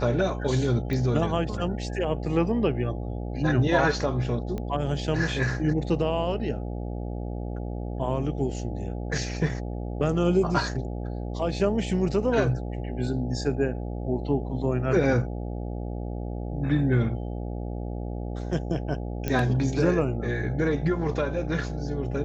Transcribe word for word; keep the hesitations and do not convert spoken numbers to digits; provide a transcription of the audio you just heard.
Tayla oynuyorduk. Biz de Ben oynuyorduk. haşlanmış diye hatırladım da bir an. Sen Bilmiyorum. niye haşlanmış oldun? Ay haşlanmış yumurta daha ağır ya. Ağırlık olsun diye. Ben öyle düşündüm. Haşlanmış yumurta da vardı çünkü bizim lisede, ortaokulda oynarken. Evet. Bilmiyorum. Yani bizde Güzel oyun. e, direkt yumurtayla dümdüz yumurtayla